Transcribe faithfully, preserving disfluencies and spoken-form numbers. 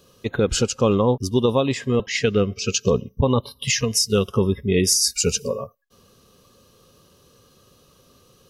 opiekę przedszkolną zbudowaliśmy siedem przedszkoli, ponad tysiąc dodatkowych miejsc w przedszkolach.